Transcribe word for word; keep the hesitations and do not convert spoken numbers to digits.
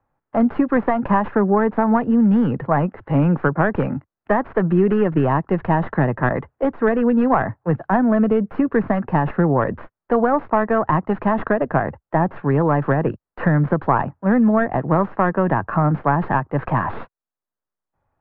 And two percent cash rewards on what you need, like paying for parking. That's the beauty of the Active Cash credit card. It's ready when you are, with unlimited two percent cash rewards. The Wells Fargo Active Cash credit card. That's real life ready. Terms apply. Learn more at wellsfargo.com slash activecash.